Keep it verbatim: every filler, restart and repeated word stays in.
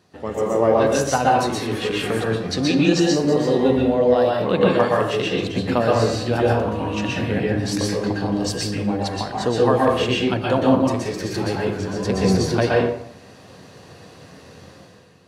What's that attitude? To me, this looks a little bit more like, like a heart shape because you have a nutrition here and this little compound that's being the widest part. So heart shape, I don't want to take this too tight because if I take this too tight,